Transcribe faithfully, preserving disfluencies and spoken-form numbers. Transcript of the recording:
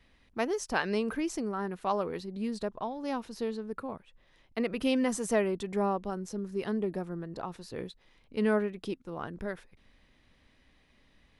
By this time, the increasing line of followers had used up all the officers of the court, and it became necessary to draw upon some of the under-government officers in order to keep the line perfect.